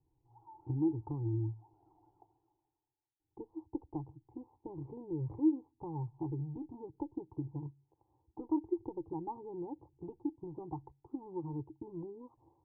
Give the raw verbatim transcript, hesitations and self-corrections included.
Le mot de poème. Que ce spectacle puisse faire rimer résistance avec bibliothèque me plaît bien. D'autant plus qu'avec la marionnette, l'équipe nous embarque toujours avec humour